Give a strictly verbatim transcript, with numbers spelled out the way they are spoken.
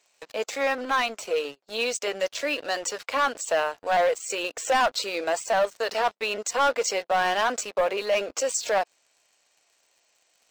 Yttrium ninety, used in the treatment of cancer, where it seeks out tumor cells that have been targeted by an antibody linked to strep.